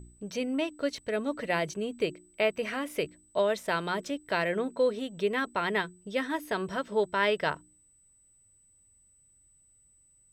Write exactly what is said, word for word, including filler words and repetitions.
जिनमें कुछ प्रमुख राजनीतिक, ऐतिहासिक और सामाजिक कारणों को ही गिना पाना यहाँ संभव हो पाएगा।